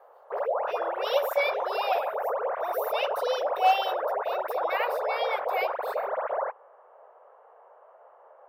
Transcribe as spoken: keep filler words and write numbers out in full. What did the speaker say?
In recent years, the city gained international attention.